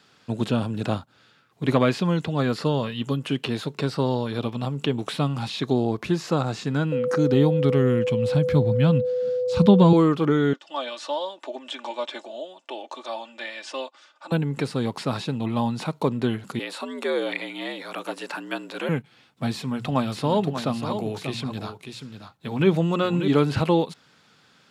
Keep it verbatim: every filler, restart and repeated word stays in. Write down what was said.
보고자 합니다. 우리가 말씀을 통하여서 이번 주 계속해서 여러분 함께 묵상하시고 필사하시는 그 내용들을 좀 살펴보면 사도 바울을 통하여서 복음 증거가 되고 또 그 가운데에서 하나님께서 역사하신 놀라운 사건들, 그의 선교 여행의 여러 가지 단면들을 말씀을 통하여서 묵상하고 계십니다. 계십니다. 오늘 본문은 이런 사도